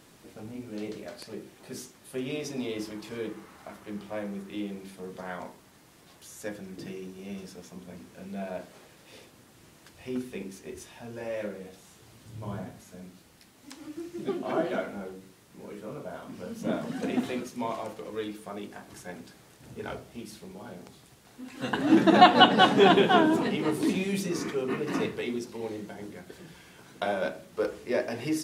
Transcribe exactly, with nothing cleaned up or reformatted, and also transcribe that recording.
For me, really, actually, because for years and years we toured. I've been playing with Ian for about seventeen years or something, and uh, he thinks it's hilarious, my accent. I don't know what he's on about, but, uh, but he thinks my, I've got a really funny accent. You know, he's from Wales. He refuses to admit it, but he was born in Bangor. Uh, but yeah, and his